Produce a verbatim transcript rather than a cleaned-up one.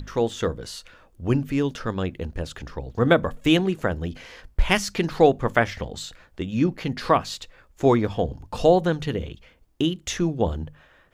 control service, Winfield Termite and Pest Control. Remember, family-friendly pest control professionals that you can trust for your home. Call them today, eight two one,